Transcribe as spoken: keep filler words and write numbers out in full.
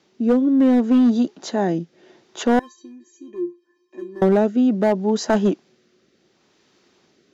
Yong Melvin Yik Chye, Choor Singh Sidhu and Moulavi Babu Sahib.